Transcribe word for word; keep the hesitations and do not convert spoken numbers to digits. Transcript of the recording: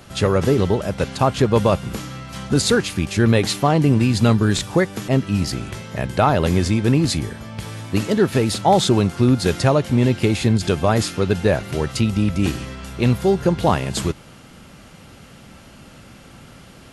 which are available at the touch of a button. The search feature makes finding these numbers quick and easy, and dialing is even easier. The interface also includes a telecommunications device for the deaf, or T D D, in full compliance with